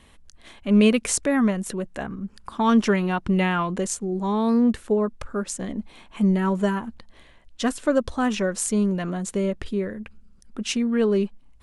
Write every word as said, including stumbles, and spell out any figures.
and made experiments with them, conjuring up now this longed-for person and now that, just for the pleasure of seeing them as they appeared. But she really